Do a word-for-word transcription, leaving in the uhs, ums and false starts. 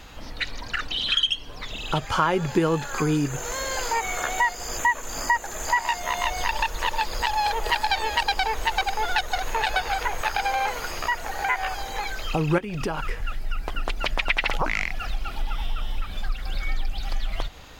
A pied-billed grebe. A ruddy duck.